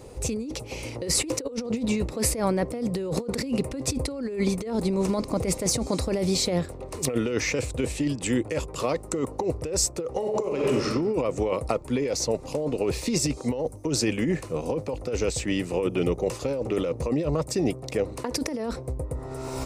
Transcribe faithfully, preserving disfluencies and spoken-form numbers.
Martinique, suite aujourd'hui du procès en appel de Rodrigue Petitot, le leader du mouvement de contestation contre la vie chère. Le chef de file du R P R A C conteste encore et toujours avoir appelé à s'en prendre physiquement aux élus. Reportage à suivre de nos confrères de la Première Martinique. À tout à l'heure.